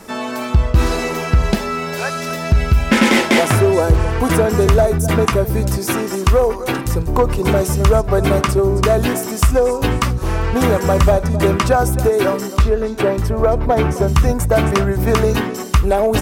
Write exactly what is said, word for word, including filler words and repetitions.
That's so I put on the lights, make a fit to see the road. Some coke in my syrup and I told I listen slow. Me and my body, them just stay on chilling, trying to wrap minds and things that be revealing. Now we